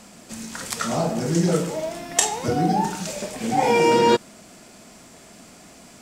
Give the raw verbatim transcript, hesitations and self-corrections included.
Ah, very good. Very good.